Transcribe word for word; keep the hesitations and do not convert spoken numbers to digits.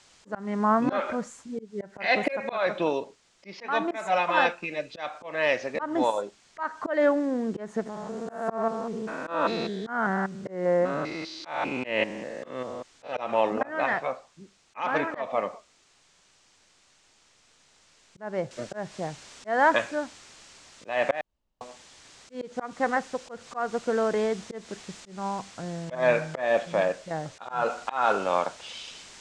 Scusami, ma non è No, possibile fare e questa che vuoi cosa qua. tu? Ti sei Ma mi comprata la spacco, macchina giapponese, che ma mi vuoi? spacco le unghie se Ah, fa... ah, niente. Ah, la Ma molla. non Dai, è... fa- Ma apri il non è... cofano. Vabbè, Eh, ok. E eh, adesso? l'hai aperto? Sì, ci ho anche messo qualcosa che lo regge perché sennò eh, Per- non perfetto. riesce. Al- allora.